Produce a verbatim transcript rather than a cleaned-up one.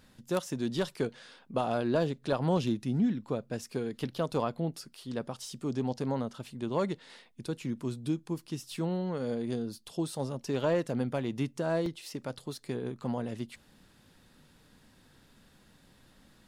C'est de dire que bah, là, j'ai, clairement, j'ai été nul, quoi, parce que quelqu'un te raconte qu'il a participé au démantèlement d'un trafic de drogue, et toi, tu lui poses deux pauvres questions, euh, trop sans intérêt, t'as même pas les détails, tu sais pas trop ce que, comment elle a vécu.